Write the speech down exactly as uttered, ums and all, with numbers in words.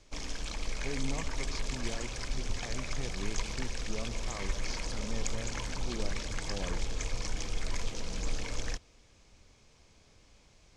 Rheinoch o sgiau Picen Cerrig Llwydion Ffawts Tangnefedd Pŵer Coed.